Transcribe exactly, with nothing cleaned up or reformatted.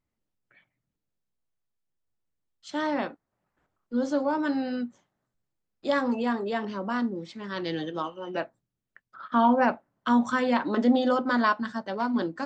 ใช่แบบรู้สึกว่ามันอย่างอย่างอย่างแถวบ้านหนูใช่ไหมคะเดี๋ยวหนูจะบอกว่าแบบเขาแบบเอาขยะมันจะมีรถมารับนะคะแต่ว่าเหมือนก็